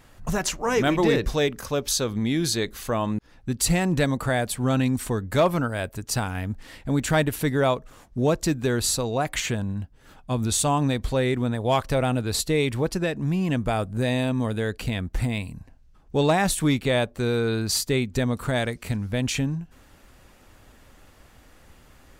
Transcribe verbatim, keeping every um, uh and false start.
Oh, that's right. Remember we, did. we played clips of music from the ten Democrats running for governor at the time, and we tried to figure out what did their selection of the song they played when they walked out onto the stage, what did that mean about them or their campaign? Well, last week at the state Democratic convention,